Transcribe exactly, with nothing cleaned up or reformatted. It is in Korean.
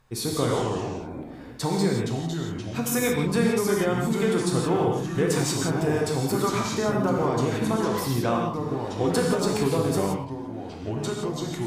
있을까요? 정지은이 정지은이 학생의 문제 행동에 대한 훈계조차도 내 자식한테 정서적 학대한다고 하니 할 말이 없습니다. 언제까지 교단에서 언제까지